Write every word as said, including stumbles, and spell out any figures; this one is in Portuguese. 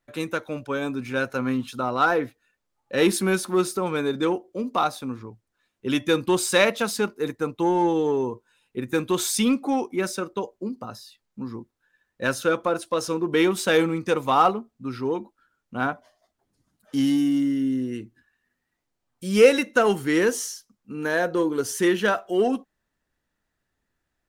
quem está acompanhando diretamente da live, é isso mesmo que vocês estão vendo. Ele deu um passe no jogo. Ele tentou sete, acert... ele tentou ele tentou cinco e acertou um passe no jogo. Essa foi a participação do Bale, saiu no intervalo do jogo, né? E, e ele talvez, né, Douglas, seja outro